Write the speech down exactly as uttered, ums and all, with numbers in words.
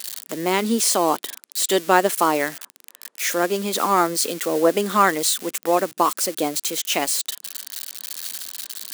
The man he sought stood by the fire, shrugging his arms into a webbing harness which brought a box against his chest.